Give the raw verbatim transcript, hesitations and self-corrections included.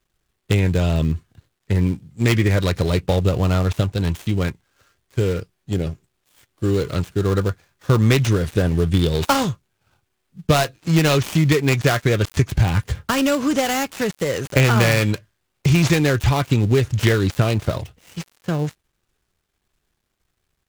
and um, and maybe they had like a light bulb that went out or something, and she went to, you know, screw it, unscrew it or whatever. Her midriff then revealed. Oh. But, you know, she didn't exactly have a six-pack. I know who that actress is. And oh. then he's in there talking with Jerry Seinfeld. He's so...